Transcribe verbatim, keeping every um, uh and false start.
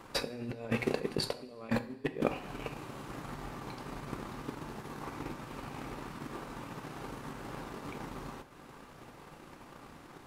and uh, you can take this time to like the video.